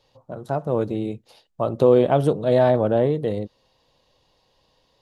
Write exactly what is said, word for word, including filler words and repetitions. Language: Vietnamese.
Giám sát rồi thì bọn tôi áp dụng a i vào đấy để